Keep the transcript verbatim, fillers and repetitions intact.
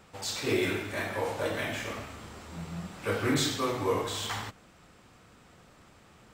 scale and of dimension. Mm-hmm. The principle works